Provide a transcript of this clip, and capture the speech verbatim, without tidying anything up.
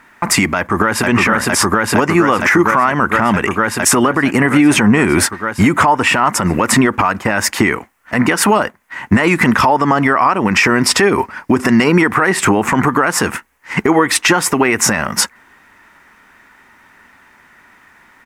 Brought to you by Progressive Insurance. Progressive. Whether you love true crime or comedy, celebrity interviews or news, you call the shots on what's in your podcast queue. And guess what? Now you can call them on your auto insurance too with the Name Your Price tool from Progressive. It works just the way it sounds.